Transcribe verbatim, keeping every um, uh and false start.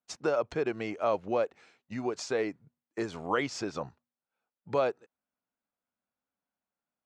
the epitome of what you would say is racism. But